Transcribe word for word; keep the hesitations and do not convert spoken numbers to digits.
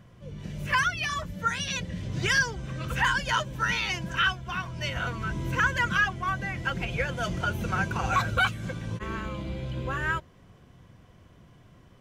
Tell your friend, you, tell your friends I want them. Tell them I want them. Okay, you're a little close to my car. Wow. Wow.